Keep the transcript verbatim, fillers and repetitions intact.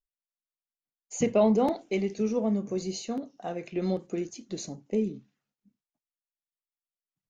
Cependant, elle est toujours en opposition avec le monde politique de son pays.